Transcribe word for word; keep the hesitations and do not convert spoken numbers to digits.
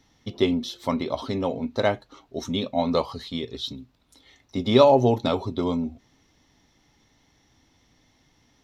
items van die agenda onttrek of nie aandag gegee is nie. Die D A word nou gedwing